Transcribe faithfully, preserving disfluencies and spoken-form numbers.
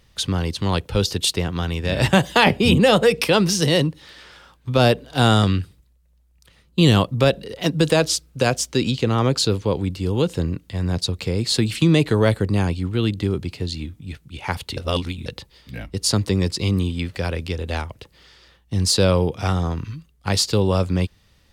money. It's more like postage stamp money that, you know, that comes in. But, um, you know, but but that's that's the economics of what we deal with, and, and that's okay. So if you make a record now, you really do it because you, you, you have to. It. Yeah. It's something that's in you. You've got to get it out. And so um, I still love making